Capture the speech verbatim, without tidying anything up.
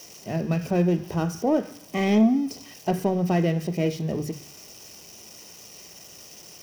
uh, my COVID passport and a form of identification that was